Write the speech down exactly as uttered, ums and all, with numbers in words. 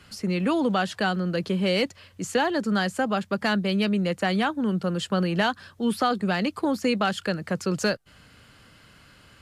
Sinirlioğlu başkanlığındaki heyet, İsrail adına ise Başbakan Benjamin Netanyahu'nun danışmanıyla Ulusal Güvenlik Konseyi Başkanı katıldı.